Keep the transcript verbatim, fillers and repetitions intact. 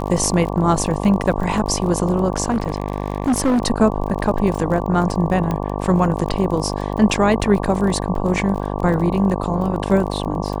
This made the master think that perhaps he was a little excited, and so he took up a copy of the Red Mountain Banner from one of the tables and tried to recover his composure by reading the column of advertisements.